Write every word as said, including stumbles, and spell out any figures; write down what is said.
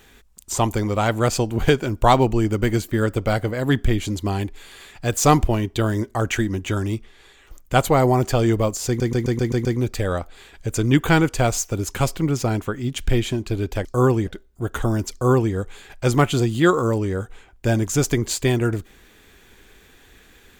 something that I've wrestled with, and probably the biggest fear at the back of every patient's mind at some point during our treatment journey. That's why I want to tell you about Signatera. It's a new kind of test that is custom designed for each patient to detect early recurrence earlier, as much as a year earlier than existing standard of